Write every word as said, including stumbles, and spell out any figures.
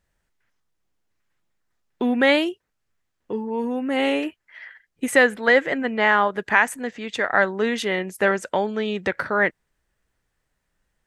Ume, Ume. He says, live in the now. The past and the future are illusions. There is only the current.